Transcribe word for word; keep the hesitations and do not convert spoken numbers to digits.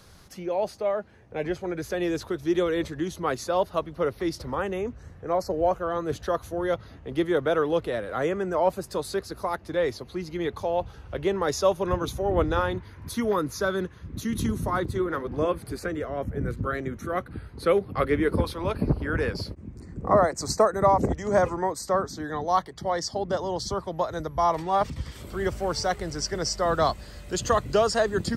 T All-Star, and I just wanted to send you this quick video to introduce myself, help you put a face to my name, and also walk around this truck for you and give you a better look at it. I am in the office till six o'clock today, so please give me a call. Again, my cell phone number is four one nine, two one seven, two two five two, and I would love to send you off in this brand new truck. So I'll give you a closer look. Here it is. All right, so starting it off, you do have remote start, so you're gonna lock it twice, hold that little circle button in the bottom left, three to four seconds, it's gonna start up. This truck does have your two